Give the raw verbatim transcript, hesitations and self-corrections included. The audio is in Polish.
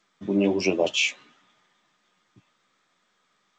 nie używać.